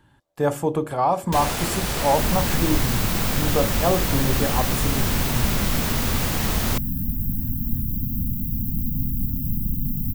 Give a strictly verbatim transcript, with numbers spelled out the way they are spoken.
Der Fotograf machte sich auf nach Schweden, um dort Erlkönige abzulichten.